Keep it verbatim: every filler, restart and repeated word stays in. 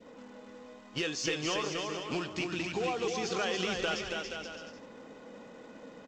Y el Señor multiplicó a los israelitas